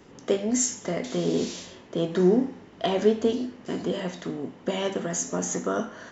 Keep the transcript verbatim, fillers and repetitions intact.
things that they they do everything and they have to bear the responsible